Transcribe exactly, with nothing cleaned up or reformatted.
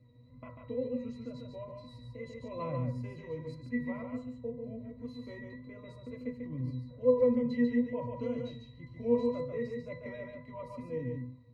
a todos os transportes escolares, sejam eles privados ou públicos, feitos pelas prefeituras. Outra medida importante que consta desse decreto que eu assinei